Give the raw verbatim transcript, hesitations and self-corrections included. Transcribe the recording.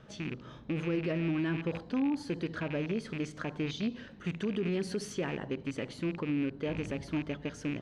On voit également l'importance de travailler sur des stratégies plutôt de lien social avec des actions communautaires, des actions interpersonnelles.